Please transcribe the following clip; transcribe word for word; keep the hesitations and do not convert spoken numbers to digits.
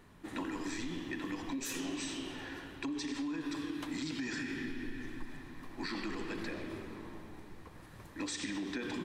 dans leur vie et dans leur conscience, dont ils vont être libérés au jour de leur baptême, lorsqu'ils vont être